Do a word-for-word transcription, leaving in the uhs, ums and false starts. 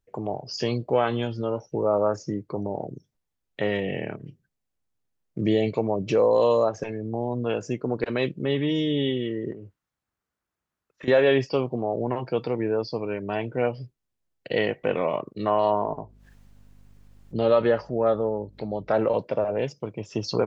como cinco años no lo jugaba así como eh, bien como yo hacia mi mundo y así como que may- maybe sí había visto como uno que otro video sobre Minecraft, eh, pero no, no lo había jugado como tal otra vez porque sí estuve